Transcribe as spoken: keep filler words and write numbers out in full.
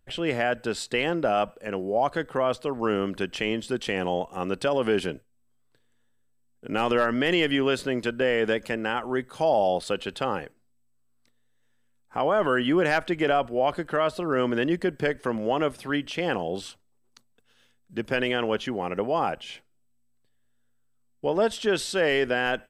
actually had to stand up and walk across the room to change the channel on the television. Now, there are many of you listening today that cannot recall such a time. However, you would have to get up, walk across the room, and then you could pick from one of three channels, depending on what you wanted to watch. Well, let's just say that